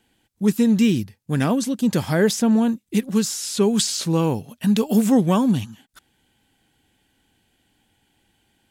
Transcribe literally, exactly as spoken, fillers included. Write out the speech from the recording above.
With Indeed, when I was looking to hire someone, it was so slow and overwhelming.